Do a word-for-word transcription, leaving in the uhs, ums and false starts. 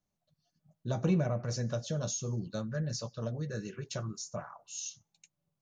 La prima rappresentazione assoluta avvenne sotto la guida di Richard Strauss.